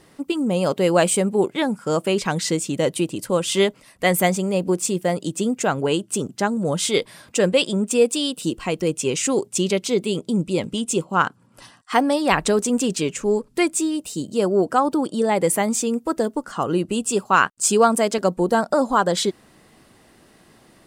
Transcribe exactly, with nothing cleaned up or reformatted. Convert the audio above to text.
并没有对外宣布任何非常时期的具体措施，但三星内部气氛已经转为紧张模式，准备迎接记忆体派对结束，急着制定应变 B 计划。韩美亚洲经济指出，对记忆体业务高度依赖的三星不得不考虑 B 计划，期望在这个不断恶化的市